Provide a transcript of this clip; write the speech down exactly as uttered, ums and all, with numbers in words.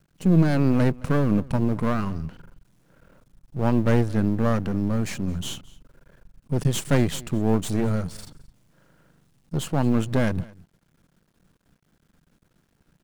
Two men lay prone upon the ground, one bathed in blood and motionless, with his face towards the earth. This one was dead.